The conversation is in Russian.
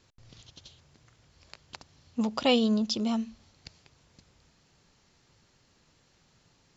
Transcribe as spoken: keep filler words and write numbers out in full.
в украине тебя